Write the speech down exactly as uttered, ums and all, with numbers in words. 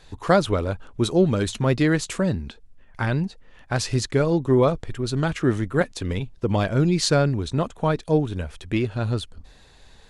Crasweller was almost my dearest friend, and, as his girl grew up, it was a matter of regret to me that my only son was not quite old enough to be her husband.